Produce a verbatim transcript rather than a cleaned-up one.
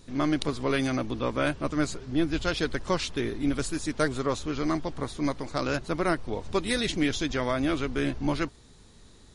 Mamy pozwolenia na budowę, natomiast w międzyczasie te koszty inwestycji tak wzrosły, że nam po prostu na tą halę zabrakło. Podjęliśmy jeszcze działania, żeby może